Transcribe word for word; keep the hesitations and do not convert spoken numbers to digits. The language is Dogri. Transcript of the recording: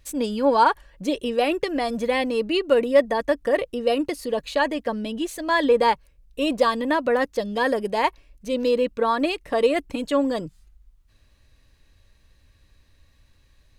विश्वास नेईं होआ जे इवेंट मैनेजरै ने बी बड़ी हद्दा तक्कर इवेंट सुरक्षा दे कम्में गी सम्हाले दा ऐ। एह् जानना बड़ा चंगा लगदा ऐ जे मेरे परौह्ने खरे हत्थें च होङन।